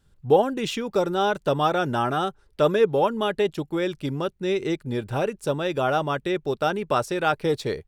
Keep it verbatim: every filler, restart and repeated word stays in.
Bond issue કરનાર તમારા નાણાં, તમે બોન્ડ માટે ચૂકવેલ કિંમતને એક નિર્ધારિત સમયગાળા માટે પોતાની પાસે રાખે છે.